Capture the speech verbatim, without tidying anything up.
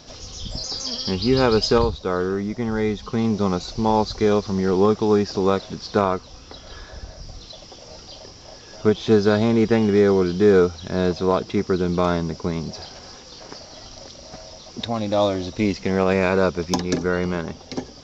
If you have a self-starter, you can raise queens on a small scale from your locally selected stock, which is a handy thing to be able to do, and it's a lot cheaper than buying the queens. twenty dollars a piece can really add up if you need very many.